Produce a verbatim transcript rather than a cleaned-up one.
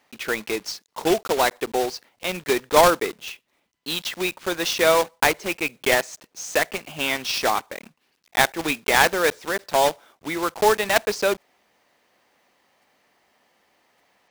trinkets, cool collectibles, and good garbage. Each week for the show, I take a guest secondhand shopping. After we gather a thrift haul, we record an episode